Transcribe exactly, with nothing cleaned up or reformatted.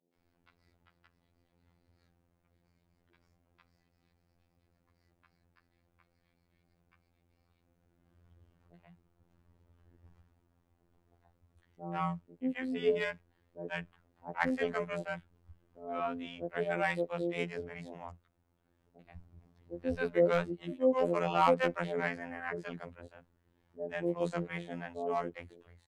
Now, if you see here that axial compressor, uh, the pressure rise per stage is very small. Okay. This is because if you go for a larger pressure rise in an axial compressor, then flow separation and stall takes place.